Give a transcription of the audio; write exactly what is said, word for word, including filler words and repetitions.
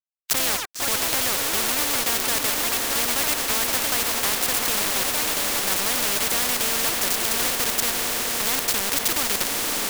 നമ്മൾ നേരിടാനിടയുള്ള പ്രശ്നങ്ങളെക്കുറിച്ച് ഞാൻ ചിന്തിച്ചുകൊണ്ടിരുന്നു.